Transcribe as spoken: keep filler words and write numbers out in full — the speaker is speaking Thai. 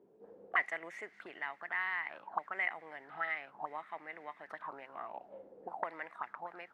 อาจจะรู้สึกผิดแล้วก็ได้เขาก็เลยเอาเงินให้เพราะว่าเขาไม่รู้ว่าเขาจะทำยังไงคือคนมันขอโทษไม่